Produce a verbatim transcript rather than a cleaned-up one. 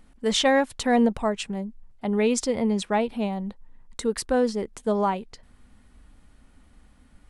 The sheriff turned the parchment and raised it in his right hand to expose it to the light.